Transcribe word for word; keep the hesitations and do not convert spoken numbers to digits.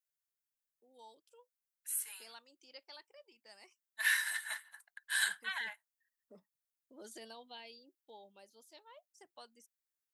o outro Sim. pela mentira que ela acredita, né? É. Você não vai impor, mas você vai, você pode